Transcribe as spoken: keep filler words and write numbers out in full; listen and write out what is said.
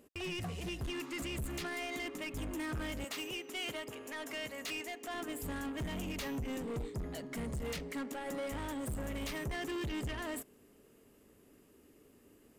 तेरी क्यूट जी स्माइल पे कितना मरदी, तेरा कितना करदी वे पावे सांवला ही रंग हो, अखा च अखा पाले आ सोने ना दूर जा।